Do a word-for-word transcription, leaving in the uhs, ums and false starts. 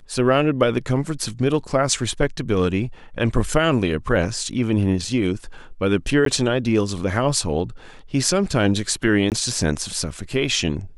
Surrounded by the comforts of middle-class respectability and profoundly oppressed, even in his youth, by the Puritan ideals of the household, he sometimes experienced a sense of suffocation.